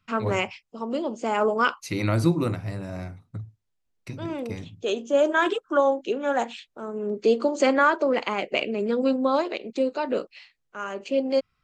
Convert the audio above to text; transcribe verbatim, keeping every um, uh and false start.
Thật Ôi, là tôi không biết làm sao luôn á. chị nói giúp luôn à hay là cái Ừ, cái chị sẽ nói giúp luôn, kiểu như là ừm, chị cũng sẽ nói tôi là à bạn này nhân viên mới, bạn chưa có được uh, training